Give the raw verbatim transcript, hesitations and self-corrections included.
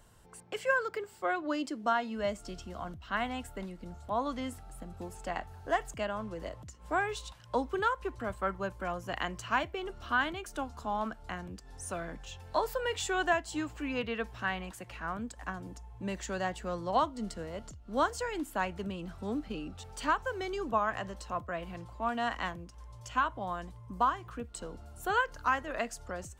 If you are looking for a way to buy U S D T on Pionex, then you can follow this simple step. Let's get on with it. First, open up your preferred web browser and type in pionex dot com and search. Also make sure that you've created a Pionex account and make sure that you are logged into it. Once you're inside the main homepage, tap the menu bar at the top right hand corner and tap on Buy Crypto. Select either Express